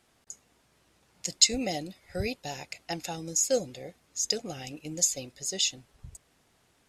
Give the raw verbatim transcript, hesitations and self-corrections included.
The two men hurried back and found the cylinder still lying in the same position.